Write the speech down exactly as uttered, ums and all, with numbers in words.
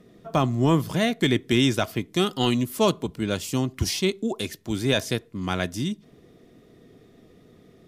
Pas moins vrai que les pays africains ont une forte population touchée ou exposée à cette maladie.